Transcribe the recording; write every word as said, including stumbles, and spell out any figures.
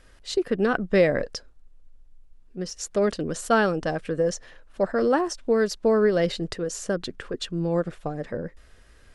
She could not bear it. Missus Thornton was silent after this, for her last words bore relation to a subject which mortified her.